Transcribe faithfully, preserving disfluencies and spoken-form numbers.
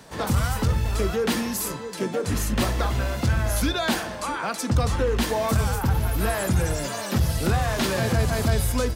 Que des bis, que des bis bata. See that? That's a cocktail for them. Land, land, land.